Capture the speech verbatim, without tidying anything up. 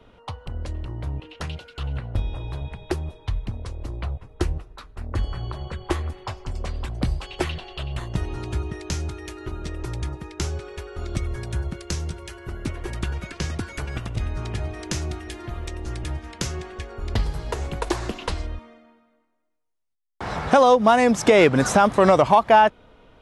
Hello, my name's Gabe, and it's time for another Hawkeye